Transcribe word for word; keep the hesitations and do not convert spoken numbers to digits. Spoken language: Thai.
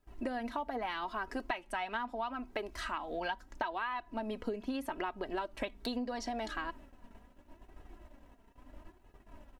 เดินเข้าไปแล้วค่ะคือแปลกใจมากเพราะว่ามันเป็นเขาแล้วแต่ว่ามันมีพื้นที่สำหรับเหมือนเราเทรคกิ้งด้วยใช่ไหมคะ